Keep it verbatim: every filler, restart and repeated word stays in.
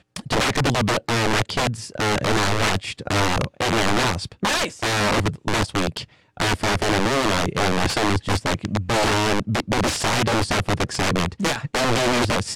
to pick up a little bit, uh, my kids uh, and I watched uh, Ant-Man and Wasp. Nice. Uh, over the last week uh, for our family movie night, and my son was just like beyond, b- beside himself with excitement. Yeah. And he was uh,